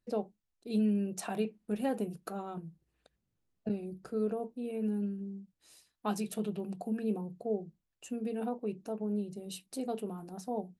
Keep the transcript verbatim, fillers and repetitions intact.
적인 자립을 해야 되니까. 네, 그러기에는 아직 저도 너무 고민이 많고 준비를 하고 있다 보니 이제 쉽지가 좀 않아서